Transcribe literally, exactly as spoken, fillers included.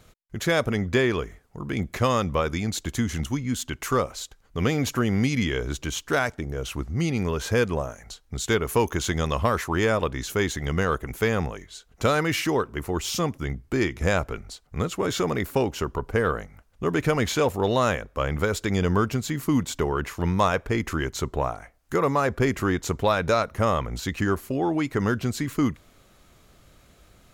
It's happening daily. We're being conned by the institutions we used to trust. The mainstream media is distracting us with meaningless headlines instead of focusing on the harsh realities facing American families. Time is short before something big happens, and that's why so many folks are preparing. They're becoming self-reliant by investing in emergency food storage from My Patriot Supply. Go to my patriot supply dot com and secure four-week emergency food